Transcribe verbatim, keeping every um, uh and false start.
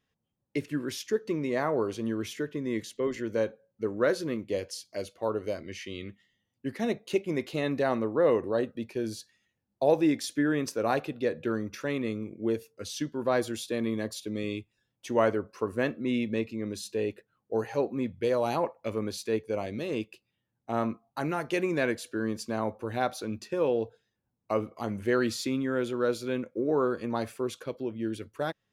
if you're restricting the hours and you're restricting the exposure that the resident gets as part of that machine, you're kind of kicking the can down the road, right? Because all the experience that I could get during training with a supervisor standing next to me to either prevent me making a mistake or help me bail out of a mistake that I make, um, I'm not getting that experience now, perhaps until I'm very senior as a resident or in my first couple of years of practice.